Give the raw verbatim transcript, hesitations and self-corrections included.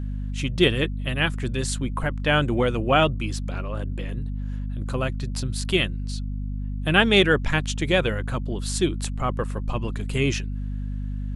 She did it, and after this we crept down to where the wild beast battle had been and collected some skins, and I made her patch together a couple of suits proper for public occasion.